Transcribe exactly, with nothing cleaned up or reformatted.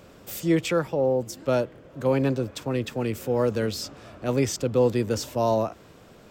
Future holds, but going into twenty twenty-four, there's at least stability this fall.